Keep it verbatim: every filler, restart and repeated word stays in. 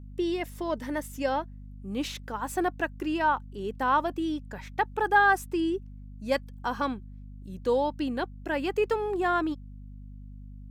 P F O धनस्य निष्कासनप्रक्रिया एतावती कष्टप्रदा अस्ति यत् अहम् इतोपि न प्रयतितुं यामि।